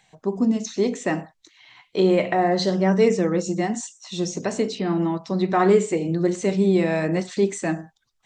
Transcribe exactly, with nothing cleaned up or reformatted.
beaucoup Netflix et euh, j'ai regardé The Residence. Je sais pas si tu en as entendu parler, c'est une nouvelle série euh, Netflix.